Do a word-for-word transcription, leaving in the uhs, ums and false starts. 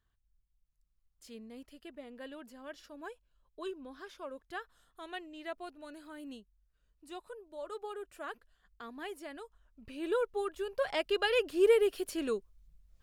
চেন্নাই থেকে ব্যাঙ্গালোর যাওয়ার সময় ওই মহাসড়কটা আমার নিরাপদ মনে হয়নি, যখন বড় বড় ট্রাক আমায় যেন ভেলোর পর্যন্ত একেবারে ঘিরে রেখেছিল।